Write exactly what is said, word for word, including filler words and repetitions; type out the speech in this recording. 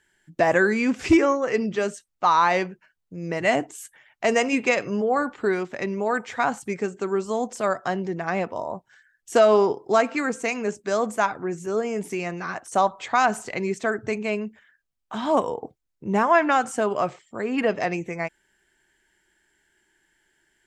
better you feel in just five minutes. And then you get more proof and more trust because the results are undeniable. So like you were saying, this builds that resiliency and that self-trust. And you start thinking, oh, now I'm not so afraid of anything. I